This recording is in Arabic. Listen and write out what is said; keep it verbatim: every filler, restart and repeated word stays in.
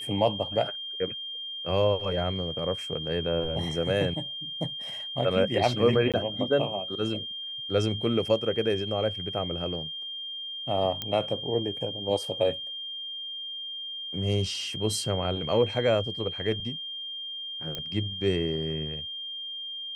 في المطبخ بقى. اه يا عم، ما تعرفش ولا ايه؟ ده من زمان. انا اكيد يا عم الشاورما ليك دي في المطبخ تحديدا طبعا. لازم لازم كل فتره كده يزنوا عليا في البيت اعملها لهم. اه لا، طب قول لي كده الوصفه طيب. مش بص يا معلم، اول حاجه هتطلب الحاجات دي. هتجيب